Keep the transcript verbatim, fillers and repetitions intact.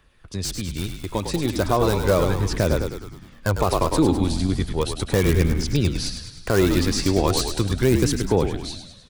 In Speedy, he continued to howl and growl in his cabin, and Passepartout, whose duty it was to carry him in his meals, courageous as he was, took the greatest precautions.